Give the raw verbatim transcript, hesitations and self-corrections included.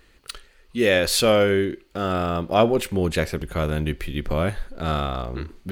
Yeah, so um, I watch more Jacksepticeye than I do PewDiePie. Um,